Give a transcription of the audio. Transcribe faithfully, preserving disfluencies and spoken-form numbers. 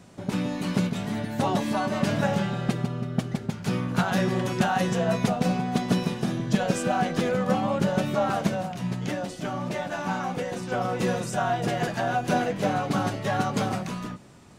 For fun and pain, I would light a bow, just like your older father. You're strong and I'm strong, you're silent, up and come on, come on.